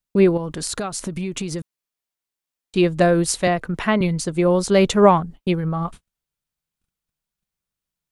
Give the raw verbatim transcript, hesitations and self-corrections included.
We will discuss the beauties of of those fair companions of yours later on, he remarked.